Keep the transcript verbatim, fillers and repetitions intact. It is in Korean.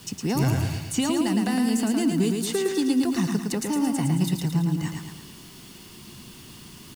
지고요. 네. 지역 난방에서는 외출 기능도 가급적 사용하지 않는 게 좋다고 합니다.